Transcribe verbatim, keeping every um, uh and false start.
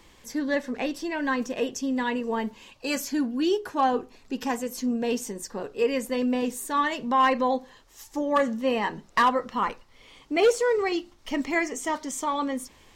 who lived from eighteen oh nine to eighteen ninety-one, is who we quote because it's who Masons quote. It is the Masonic Bible for them, Albert Pike. Masonry compares itself to Solomon's